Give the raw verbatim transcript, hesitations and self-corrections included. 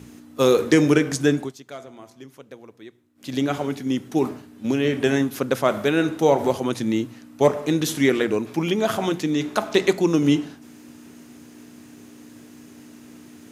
démb rek gis nañ ko ci Casamance li mu fa développé yëpp ci li nga xamante ni pôle mu ne danañ fa defaat beneen port boo xamante ni port industriel lay doon pour li nga xamante ni capter économie